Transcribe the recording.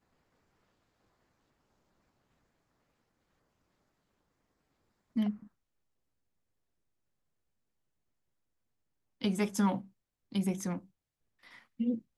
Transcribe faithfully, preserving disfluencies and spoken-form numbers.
Mm. Exactement. Exactement.